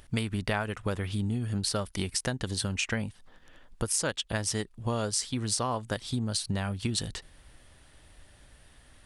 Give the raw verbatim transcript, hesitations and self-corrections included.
maybe doubted whether he knew himself the extent of his own strength, but such as it was he resolved that he must now use it.